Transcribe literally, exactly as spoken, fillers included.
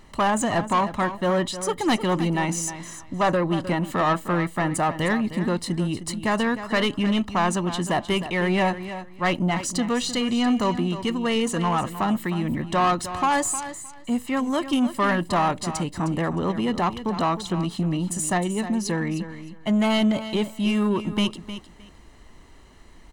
Plaza at Ballpark Village. It's looking like it'll be a nice weather weekend for our furry friends out there. You can go to the Together Credit Union Plaza, which is that big area right next to Busch Stadium. There'll be giveaways and a lot of fun for you and your dogs. Plus, if you're looking for a dog to take home, there will be adoptable dogs from the Humane Society of Missouri. And then if you make